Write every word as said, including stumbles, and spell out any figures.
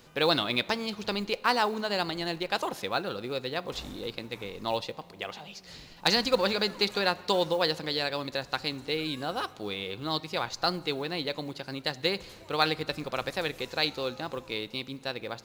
Pero bueno, en España es justamente a la una de la mañana del día catorce, ¿vale? Os lo digo desde ya, por si hay gente que no lo sepa, pues ya lo sabéis. Así que chicos, pues básicamente esto era todo. Vaya hasta que ya acabo de meter a esta gente y nada, pues una noticia bastante buena y ya con muchas ganitas de probar el G T A cinco para P C, a ver qué trae todo el tema, porque tiene pinta de que va a estar